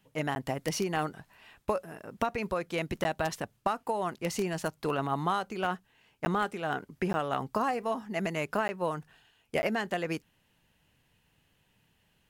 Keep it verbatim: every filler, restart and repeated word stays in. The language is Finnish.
emäntä, että siinä on, papinpoikien pitää päästä pakoon ja siinä sattuu olemaan maatila ja maatilan pihalla on kaivo, ne menee kaivoon ja emäntä levittää